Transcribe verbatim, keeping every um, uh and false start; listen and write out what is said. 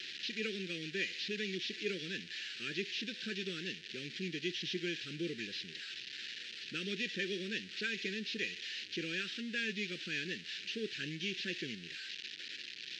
십일억 원 가운데 칠백육십일억 원은 아직 취득하지도 않은 영풍돼지 주식을 담보로 빌렸습니다. 나머지 백억 원은 짧게는 칠 일, 길어야 한 달 뒤 갚아야 하는 초단기 차입금입니다.